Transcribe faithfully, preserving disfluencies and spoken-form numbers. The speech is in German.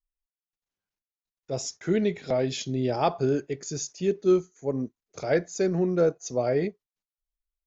Das Königreich Neapel existierte von dreizehnhundertzwei